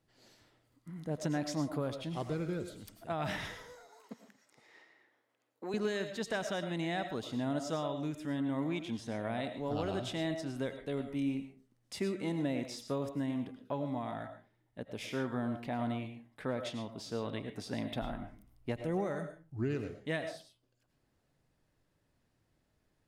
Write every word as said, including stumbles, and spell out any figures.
That's an excellent question. I'll bet it is. Uh, we live just outside Minneapolis, you know, and it's all Lutheran Norwegians there, right? Well, what uh-huh. are the chances that there would be two inmates, both named Omar, at the Sherburne County Correctional Facility at the same time? Yet there were. Really? Yes.